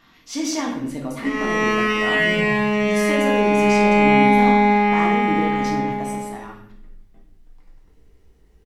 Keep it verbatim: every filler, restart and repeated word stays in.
실시간 검색어 상위권에 올랐고요. 뉴스에서도 이 소식을 전하면서 많은 분들의 관심을 받았었어요.